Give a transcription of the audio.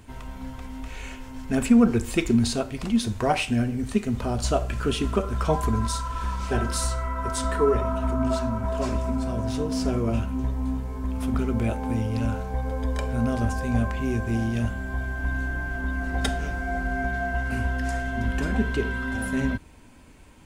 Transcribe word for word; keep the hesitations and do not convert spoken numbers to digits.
Now if you wanted to thicken this up, you can use a brush now and you can thicken parts up because you've got the confidence that it's it's correct. You can use them and tidy things up. There's also, uh, I forgot about the uh, another thing up here, the uh, don't dip the fan.